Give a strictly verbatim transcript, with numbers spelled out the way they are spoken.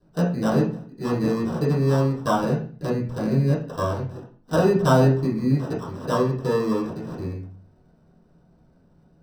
At night, it is sitting on fire and playing at cards. I decided to use it to solitary succeed.